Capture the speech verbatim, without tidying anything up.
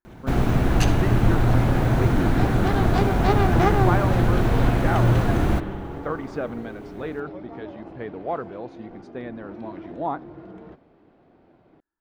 thirty-seven minutes later because you pay the water bill, so you can stay in there as long as you want.